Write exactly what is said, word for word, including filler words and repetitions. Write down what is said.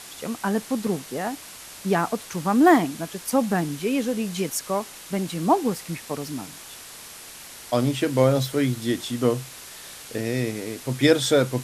ale po drugie ja odczuwam lęk. Znaczy, co będzie, jeżeli dziecko będzie mogło z kimś porozmawiać? Oni się boją swoich dzieci, bo yy, po pierwsze, po